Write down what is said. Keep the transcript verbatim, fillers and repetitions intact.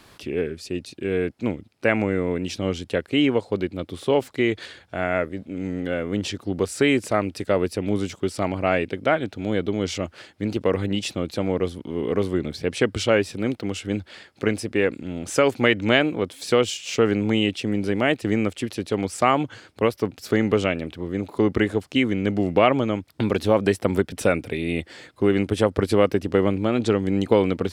всі, ну, темою нічного життя Києва, ходить на тусовки, в інші клубаси, сам цікавиться музичкою, сам грає і так далі. Тому я думаю, що він типу, органічно у цьому розвинувся. Я взагалі пишаюся ним, тому що він, в принципі, self-made man, от все, що він миє, чим він займається, він навчився цьому сам, просто своїм бажанням. Типу, він, коли приїхав в Київ, він не був барменом, він працював десь там в епіцентрі. І коли він почав працювати типу, івент-менеджером, він ніколи не працював